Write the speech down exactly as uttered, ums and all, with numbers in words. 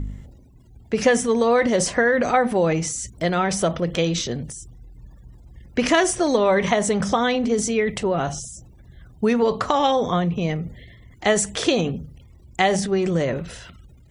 because the Lord has heard our voice and our supplications. Because the Lord has inclined his ear to us, we will call on him as King as we live.